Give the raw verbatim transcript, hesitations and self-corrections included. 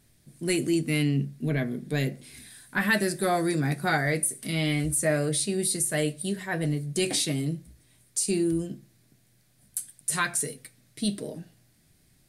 lately than whatever, but I had this girl read my cards, and so she was just like, you have an addiction to toxic people.